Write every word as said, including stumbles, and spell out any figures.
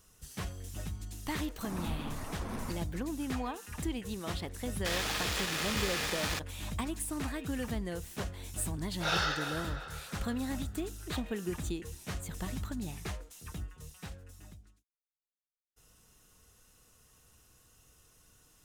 Paris Première, La Blonde et moi, tous les dimanches à treize heures à partir du vingt-deux octobre. Alexandra Golovanov, son agenda de l'or. Premier invité, Jean-Paul Gaultier, sur Paris Première.